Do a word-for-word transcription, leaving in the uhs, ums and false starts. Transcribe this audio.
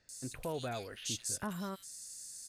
in twelve hours, she said. Uh-huh.